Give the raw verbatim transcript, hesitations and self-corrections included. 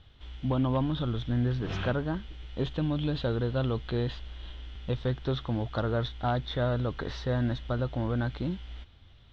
Bueno, vamos a los lentes de descarga. Este mod les agrega lo que es efectos como cargar hacha, lo que sea en la espalda, como ven aquí.